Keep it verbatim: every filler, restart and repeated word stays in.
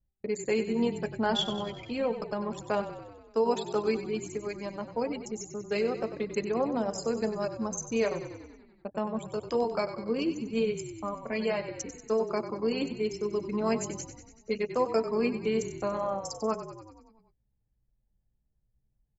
присоединиться к нашему эфиру, потому что то, что вы здесь сегодня находитесь, создает определенную особенную атмосферу. Потому что то, как вы здесь а, проявитесь, то, как вы здесь улыбнетесь, или то, как вы здесь а,